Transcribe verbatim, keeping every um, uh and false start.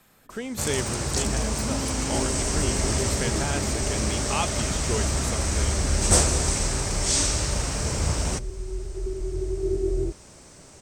Cream savers, they have some orange cream, which is fantastic, and the obvious choice for something.